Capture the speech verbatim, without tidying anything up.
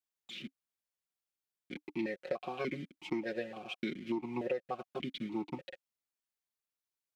Eee, katılıyorum. Şeyde de yani, işte, zorunlu bırakmadıkları için zaten